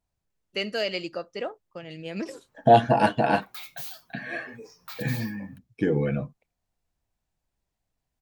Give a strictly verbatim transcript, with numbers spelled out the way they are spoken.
dentro del helicóptero con el miembro. Qué bueno.